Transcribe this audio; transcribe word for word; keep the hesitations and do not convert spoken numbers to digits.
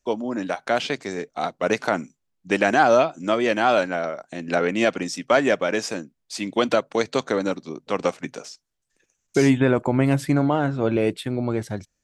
común en las calles que aparezcan de la nada, no había nada en la, en la avenida principal y aparecen cincuenta puestos que venden tu- tortas fritas. Pero ¿y se lo comen así nomás o le echen como que salsa?